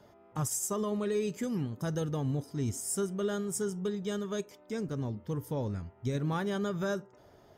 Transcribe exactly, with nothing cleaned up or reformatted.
Assalomu alaykum qadrdon muxlis. Siz bilan siz bilgan va kutgan kanal Turfa olam. Germaniyani va